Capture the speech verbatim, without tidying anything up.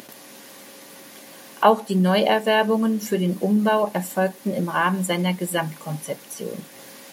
Auch die Neuerwerbungen für den Umbau erfolgten im Rahmen seiner Gesamtkonzeption.